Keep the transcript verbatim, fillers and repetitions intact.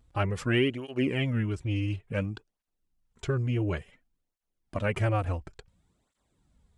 I'm afraid you will be angry with me and turn me away, but I cannot help it.